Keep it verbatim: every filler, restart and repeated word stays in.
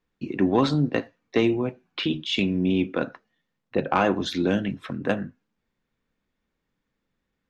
It wasn't that they were teaching me, but that I was learning from them.